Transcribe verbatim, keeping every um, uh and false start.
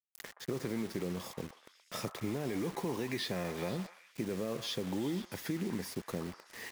שלא תבין אותי לא נכון. חתונה ללא כל רגש האהבה היא דבר שגוי, אפילו מסוכן.